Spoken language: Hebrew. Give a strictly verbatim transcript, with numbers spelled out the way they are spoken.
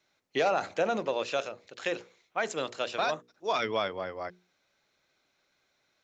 יאללה, תן לנו בראש, שחר, תתחיל. מה יצבן אותך השבוע? וואי, וואי, וואי, וואי.